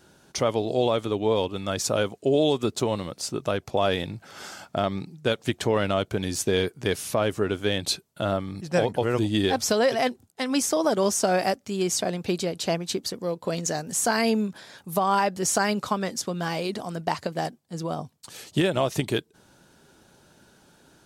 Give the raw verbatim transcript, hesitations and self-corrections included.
travel all over the world, and they say of all of the tournaments that they play in, um, that Victorian Open is their, their favourite event um, of, of the year. Absolutely. And and we saw that also at the Australian P G A Championships at Royal Queensland. The same vibe, the same comments were made on the back of that as well. Yeah, and I think it